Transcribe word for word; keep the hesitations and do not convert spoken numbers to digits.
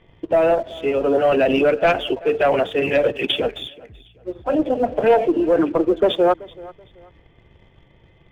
se ordenó la libertad sujeta a una serie de restricciones. ¿Cuáles son las pruebas? Y bueno, ¿por qué se ha llevado?